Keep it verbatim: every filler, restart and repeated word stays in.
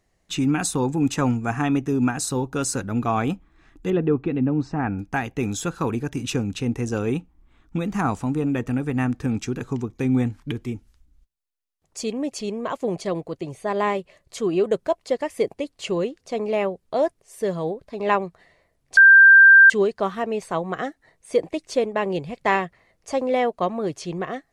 chín mã số vùng trồng và hai mươi tư mã số cơ sở đóng gói. Đây là điều kiện để nông sản tại tỉnh xuất khẩu đi các thị trường trên thế giới. Nguyễn Thảo, phóng viên Đài Tiếng nói Việt Nam thường trú tại khu vực Tây Nguyên, đưa tin. chín mươi chín mã vùng trồng của tỉnh Gia Lai chủ yếu được cấp cho các diện tích chuối, chanh leo, ớt, dưa hấu, thanh long. Chuối có hai mươi sáu mã, diện tích trên ba nghìn héc ta, chanh leo có mười chín mã,